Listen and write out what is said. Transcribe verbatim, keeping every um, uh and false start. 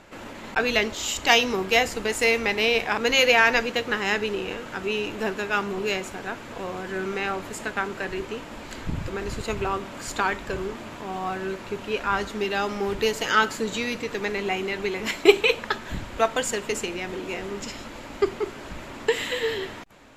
अभी lunch time हो गया। सुबह से मैंने मैंने रेहान अभी तक नहाया भी नहीं है, अभी घर का काम हो गया है सारा और मैं ऑफिस का काम कर रही थी, तो मैंने सोचा व्लॉग स्टार्ट करूं। और क्योंकि आज मेरा मोटे से आँख सूजी हुई थी तो मैंने लाइनर भी लगाई प्रॉपर सरफेस एरिया मिल गया है मुझे